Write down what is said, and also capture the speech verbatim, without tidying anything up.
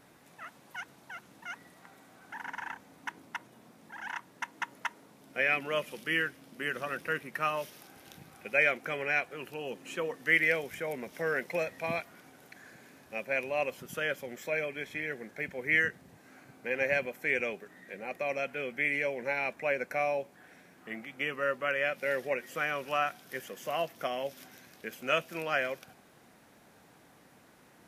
Hey, I'm Russell Beard, Beard Hunter Turkey Call. Today I'm coming out with a little short video showing my purring cluck pot. I've had a lot of success on sale this year. When people hear it, man, they have a fit over it. And I thought I'd do a video on how I play the call and give everybody out there what it sounds like. It's a soft call. It's nothing loud.